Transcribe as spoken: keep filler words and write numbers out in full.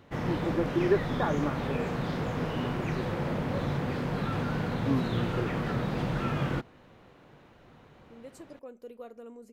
I progetti universitari, ma invece per quanto riguarda la musica